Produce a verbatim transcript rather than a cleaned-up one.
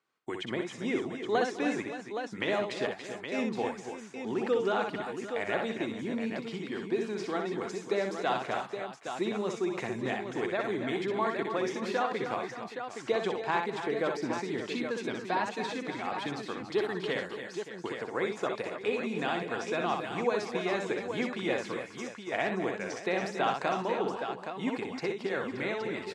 which makes you less busy. Mail checks, invoices, legal documents, and everything you need to keep your business running with Stamps dot com. Seamlessly connect with every major marketplace and shopping cart. Schedule package pickups and see your cheapest and fastest shipping options from different carriers, with rates up to eighty-nine percent off U S P S and U P S rates. And with the Stamps dot com mobile app, you can take care of mailing and